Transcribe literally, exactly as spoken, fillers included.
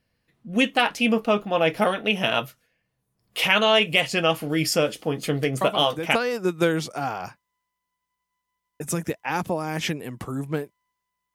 with that team of Pokemon I currently have, can I get enough research points from things Probably. that aren't... They ca- tell you that there's, uh, it's like the Appalachian Improvement